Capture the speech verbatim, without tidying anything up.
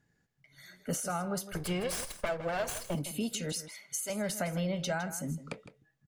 The song was produced by West and features singer Syleena Johnson.